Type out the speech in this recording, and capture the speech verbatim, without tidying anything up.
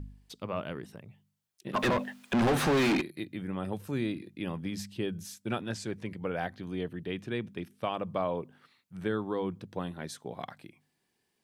about everything. And, and, and hopefully, even my hopefully, you know, these kids, they're not necessarily thinking about it actively every day today, but they thought about their road to playing high school hockey.